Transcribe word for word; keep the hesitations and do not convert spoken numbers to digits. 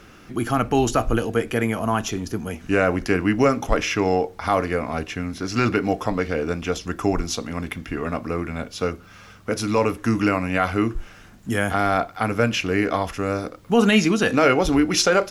We kind of ballsed up a little bit getting it on iTunes, didn't we? Yeah, we did. We weren't quite sure how to get it on iTunes. It's a little bit more complicated than just recording something on your computer and uploading it. So we had to do a lot of Googling on Yahoo. Yeah. Uh, and eventually, after a... It wasn't easy, was it? No, it wasn't. We, we stayed up